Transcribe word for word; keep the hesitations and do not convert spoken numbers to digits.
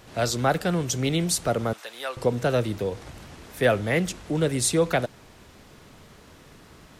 Es marquen uns mínims per mantenir el compte d'editor, fer almenys una edició cada